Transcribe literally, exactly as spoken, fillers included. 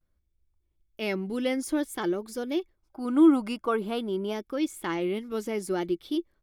এম্বুলেঞ্চৰ চালকজনে কোনো ৰোগী কঢ়িয়াই নিনিয়াকৈ ছাইৰেন বজাই যোৱা দেখি